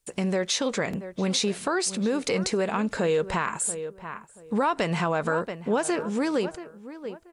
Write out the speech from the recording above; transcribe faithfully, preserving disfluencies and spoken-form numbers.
and their children when she first moved into it on Koyo Pass. Robin, however, wasn't really